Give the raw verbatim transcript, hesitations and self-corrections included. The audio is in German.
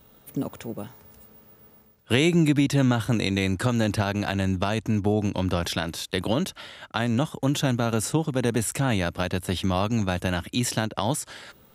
Oktober. Regengebiete machen in den kommenden Tagen einen weiten Bogen um Deutschland. Der Grund? Ein noch unscheinbares Hoch über der Biskaya breitet sich morgen weiter nach Island aus